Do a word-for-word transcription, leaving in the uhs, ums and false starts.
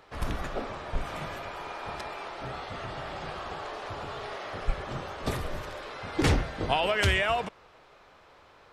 Oh, look at the elbow.